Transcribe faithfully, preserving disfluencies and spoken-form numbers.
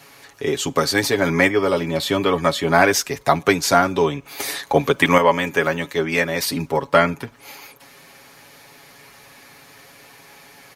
Eh, su presencia en el medio de la alineación de los nacionales que están pensando en competir nuevamente el año que viene es importante.